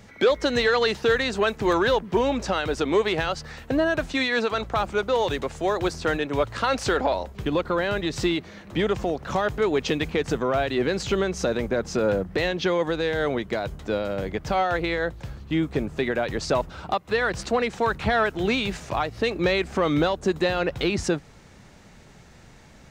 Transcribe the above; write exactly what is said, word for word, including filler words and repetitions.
Built in the early thirties, went through a real boom time as a movie house, and then had a few years of unprofitability before it was turned into a concert hall. You look around, you see beautiful carpet, which indicates a variety of instruments. I think that's a banjo over there, and we got a guitar here. You can figure it out yourself. Up there, it's twenty-four karat leaf, I think made from melted down Ace of